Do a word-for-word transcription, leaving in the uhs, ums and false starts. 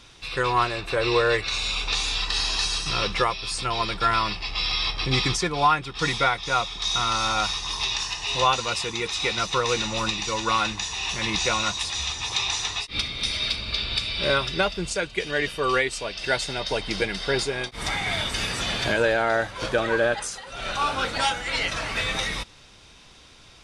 Carolina in February. Not a drop of snow on the ground. And you can see the lines are pretty backed up. Uh, a lot of us idiots getting up early in the morning to go run and eat donuts. Yeah, nothing says getting ready for a race like dressing up like you've been in prison. There they are, the Donutettes. Oh my God,